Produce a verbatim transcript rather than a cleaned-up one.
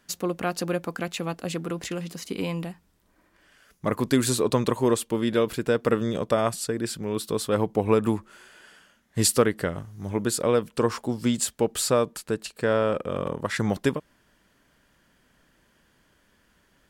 spolupráce bude pokračovat a že budou příležitosti i jinde. Marku, ty už jsi o tom trochu rozpovídal při té první otázce, kdy jsi mluvil z toho svého pohledu historika. Mohl bys ale trošku víc popsat teďka uh, vaše motivace?